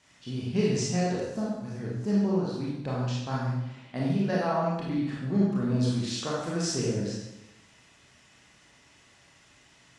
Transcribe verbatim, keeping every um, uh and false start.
She hit his head a thump with her thimble as we dodged by, and he let on to be whimpering as we struck for the stairs.